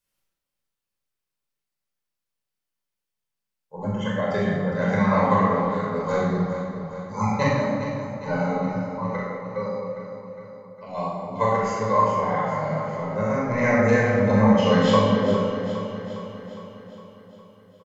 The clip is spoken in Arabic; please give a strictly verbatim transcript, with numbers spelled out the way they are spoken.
والله انت شجعتني شجعتني ان انا اروح اجرب الدايفنج. انا بفكر اه بفكر الصيف ده اطلع آه، غردقه، هي هي في مكان واحد شويه، الشط بس.